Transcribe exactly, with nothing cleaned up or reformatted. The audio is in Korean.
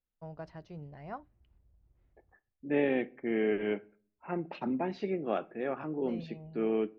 경우가 자주 있나요? 네, 그, 한 반반씩인 것 같아요. 한국 네. 음식도